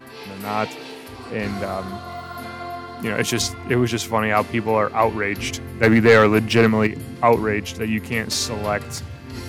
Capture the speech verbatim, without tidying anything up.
they're not. And, um, you know, it's just, it was just funny how people are outraged. I mean, they are legitimately outraged that you can't select